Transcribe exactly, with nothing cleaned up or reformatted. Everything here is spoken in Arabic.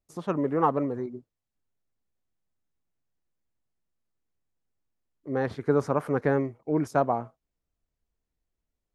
خمستاشر مليون عبال ما تيجي. ماشي كده، صرفنا كام؟ قول سبعة.